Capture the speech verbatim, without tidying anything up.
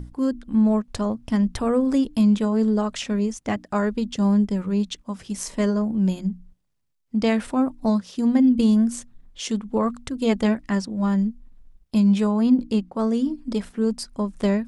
good mortal can thoroughly enjoy luxuries that are beyond the reach of his fellow men. Therefore, all human beings should work together as one, enjoying equally the fruits of their